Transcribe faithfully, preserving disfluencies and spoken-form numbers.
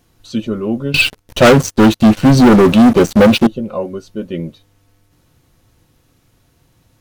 psychologisch, teils durch die Physiologie des menschlichen Auges bedingt.